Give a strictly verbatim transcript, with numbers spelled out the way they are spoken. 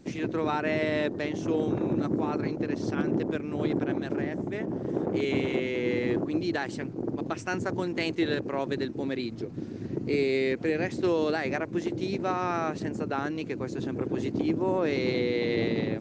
riusciti a trovare penso una quadra interessante per noi e per M R F, e quindi dai, siamo abbastanza contenti delle prove del pomeriggio. E per il resto dai, gara positiva, senza danni, che questo è sempre positivo, e